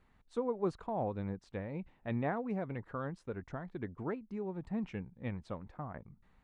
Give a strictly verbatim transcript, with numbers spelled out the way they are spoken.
So it was called in its day, and now we have an occurrence that attracted a great deal of attention in its own time.